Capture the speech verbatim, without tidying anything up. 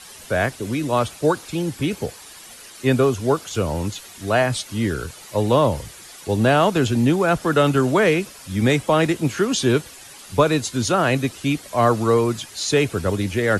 fact that we lost fourteen people in those work zones last year alone. Well, now there's a new effort underway. You may find it intrusive, but it's designed to keep our roads safer. W J R